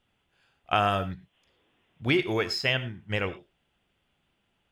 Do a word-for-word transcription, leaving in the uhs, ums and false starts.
Um, we, Sam made a